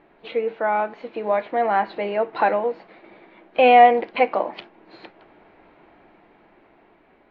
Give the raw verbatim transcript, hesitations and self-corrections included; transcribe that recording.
tree frogs, if you watched my last video, Puddles, and Pickle.